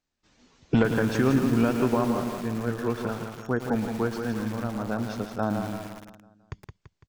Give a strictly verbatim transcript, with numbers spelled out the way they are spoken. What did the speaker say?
La canción "Mulato Bama" de Noel Rosa fue compuesta en honor a Madame Satán.